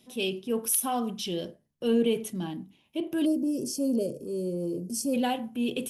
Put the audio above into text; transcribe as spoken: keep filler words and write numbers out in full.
erkek, yok savcı, öğretmen. Hep böyle bir şeyle e, bir şeyler bir